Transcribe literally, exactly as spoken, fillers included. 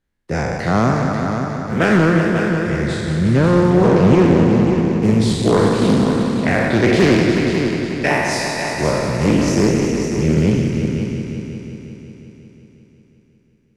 dot com. Remember, there's no you in Sporky after the Q. That's what makes it unique.